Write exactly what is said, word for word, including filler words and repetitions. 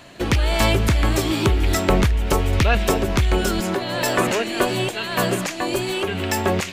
बस